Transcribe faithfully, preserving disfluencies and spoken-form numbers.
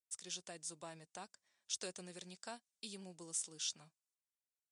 скрежетать зубами так, что это наверняка и ему было слышно.